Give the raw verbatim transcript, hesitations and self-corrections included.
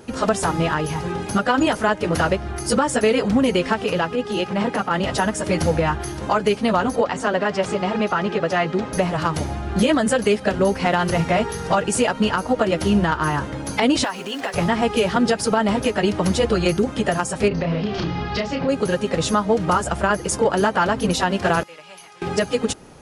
खबर सामने आई है। मकामी अफराद के मुताबिक सुबह सवेरे उन्होंने देखा कि इलाके की एक नहर का पानी अचानक सफेद हो गया और देखने वालों को ऐसा लगा जैसे नहर में पानी के बजाय दूध बह रहा हो। ये मंजर देखकर लोग हैरान रह गए और इसे अपनी आंखों पर यकीन न आया। ऐनी शाहिदीन का कहना है कि हम जब सुबह नहर के करीब पहुंचे तो ये दूध की तरह सफेद बह रही थी, जैसे कोई कुदरती करिश्मा हो। बाज अफराद इसको अल्लाह ताला की निशानी करार दे रहे हैं, जबकि कुछ